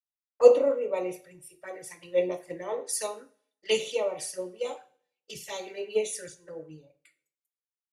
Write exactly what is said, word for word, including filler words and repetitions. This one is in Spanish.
Otros rivales principales a nivel nacional son Legia Varsovia y Zagłębie Sosnowiec.